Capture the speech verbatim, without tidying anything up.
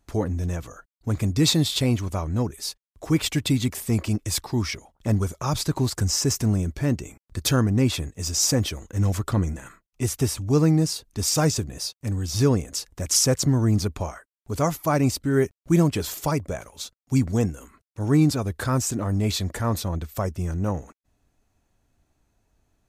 important than ever. When conditions change without notice, quick strategic thinking is crucial. And with obstacles consistently impending, determination is essential in overcoming them. It's this willingness, decisiveness, and resilience that sets Marines apart. With our fighting spirit, we don't just fight battles, we win them. Marines are the constant our nation counts on to fight the unknown.